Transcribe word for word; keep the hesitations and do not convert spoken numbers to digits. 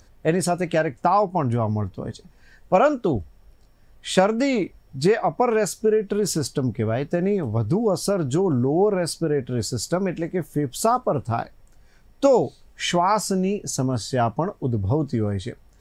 એની સાથે ક્યારેક તાવ પણ જોવા મળતો હોય છે. પરંતુ શરદી જે અપર રેસ્પિરેટરી સિસ્ટમ કહેવાય તેની વધુ અસર જો લોઅર રેસ્પિરેટરી સિસ્ટમ એટલે કે ફેફસા પર થાય તો શ્વાસની સમસ્યા પણ ઉદ્ભવતી હોય છે.